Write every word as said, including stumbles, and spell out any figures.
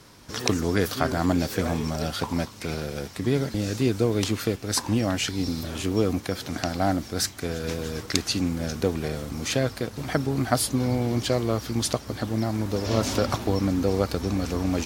كل الولايات قاعد عملنا فيهم خدمات كبيرة. هذه الدورة يجوا فيها برسك مئة وعشرين جوار من كافة أنحاء العالم، برسك ثلاثين دولة مشاركة، ونحبوا نحسنوا إن شاء الله في المستقبل، نحبوا نعملوا دورات أقوى من دورات هذوما اللي هما